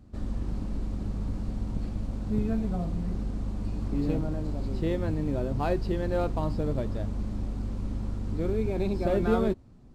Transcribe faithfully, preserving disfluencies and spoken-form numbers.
छः महीने छः महीने निकाले भाई, छः महीने बाद पाँच सौ रुपये खर्चा है। जरूरी कह रहे हैं सर्दियों में